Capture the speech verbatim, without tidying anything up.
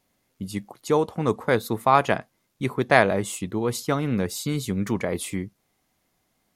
以及交通的快速发展亦会带来许多相应的新型住宅区。